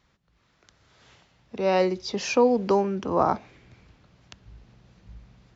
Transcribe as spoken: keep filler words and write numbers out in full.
реалити шоу дом два